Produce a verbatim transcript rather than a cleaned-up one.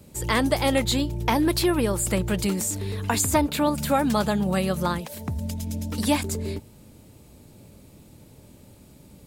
and the energy and materials they produce are central to our modern way of life. Yet,